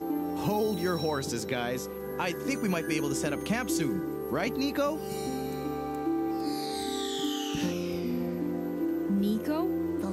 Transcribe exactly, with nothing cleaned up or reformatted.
Hold your horses, guys. I think we might be able to set up camp soon. Right, Nico? Nico?